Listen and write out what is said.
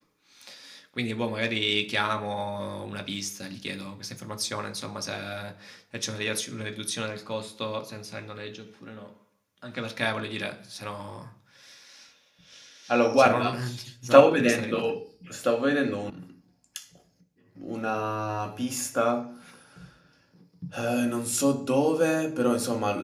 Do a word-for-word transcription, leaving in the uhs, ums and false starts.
Quindi boh, magari chiamo una pista, gli chiedo questa informazione, insomma, se, se c'è una riduzione, una riduzione del costo senza il noleggio oppure no. Anche perché voglio dire, se no... Allora, se guarda, non, stavo no, vedendo, stavo vedendo un- una pista, eh, non so dove, però insomma